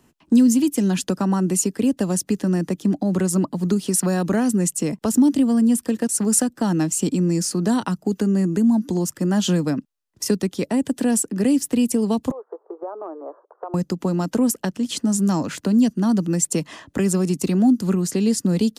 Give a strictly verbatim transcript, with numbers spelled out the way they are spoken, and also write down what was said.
Неудивительно, что команда «Секрета», воспитанная таким образом в духе своеобразности, посматривала несколько свысока на все иные суда, окутанные дымом плоской наживы. Все-таки этот раз Грей встретил вопросы в физиономиях. Самый тупой матрос отлично знал, что нет надобности производить ремонт в русле лесной реки.